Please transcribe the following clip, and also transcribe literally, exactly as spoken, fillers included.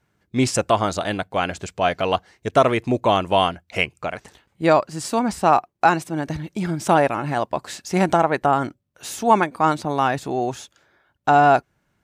missä tahansa ennakkoäänestyspaikalla ja tarvit mukaan vaan henkkarit. Joo, siis Suomessa äänestäminen on tehnyt ihan sairaan helpoksi. Siihen tarvitaan Suomen kansalaisuus, äh,